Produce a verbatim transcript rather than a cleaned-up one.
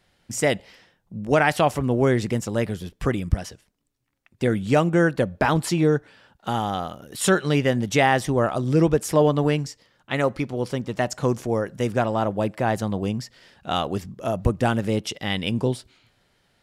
said, what I saw from the Warriors against the Lakers was pretty impressive. They're younger, they're bouncier, uh, certainly than the Jazz, who are a little bit slow on the wings. I know people will think that that's code for they've got a lot of white guys on the wings uh, with uh, Bogdanovic and Ingles.